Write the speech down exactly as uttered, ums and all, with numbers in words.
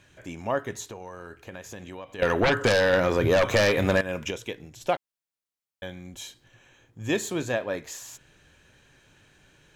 the Market store, can I send you up there to work there? I was like, yeah, okay. And then I ended up just getting stuck. And this was at like